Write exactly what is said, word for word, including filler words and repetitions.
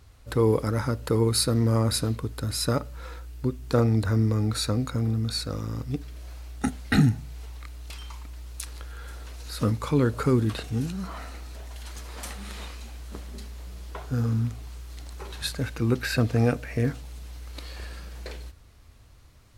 To arahato samma sambuddhassa buddhang dhammang sanghang namasami. So I'm color coded here. Um, just have to look something up here.